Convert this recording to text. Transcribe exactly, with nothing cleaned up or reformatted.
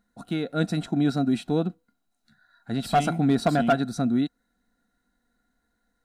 Porque antes a gente comia o sanduíche todo. A gente sim, passa a comer só sim. metade do sanduíche.